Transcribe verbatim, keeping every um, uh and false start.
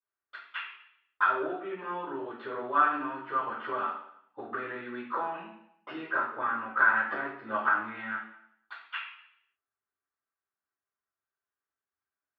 Awobi ma oruko curuwal ma ocwak ocwak obedo i wi kom tye ka kwano karatac lok angea.